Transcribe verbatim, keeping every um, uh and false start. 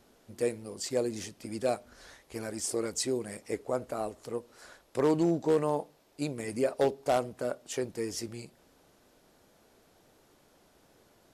intendo sia la ricettività che la ristorazione e quant'altro, producono in media ottanta centesimi